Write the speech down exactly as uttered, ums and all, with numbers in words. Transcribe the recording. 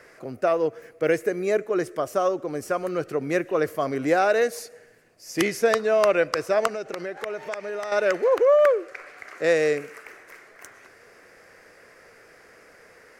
contado, pero este miércoles pasado comenzamos nuestros miércoles familiares. Sí, señor, empezamos nuestros miércoles familiares. ¡Woohoo! Eh,